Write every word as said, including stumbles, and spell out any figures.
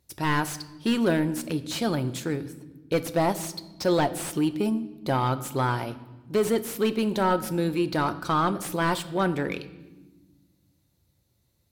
past, he learns a chilling truth. It's best to let sleeping dogs lie. Visit sleeping dogs movie dot com slash Wondery.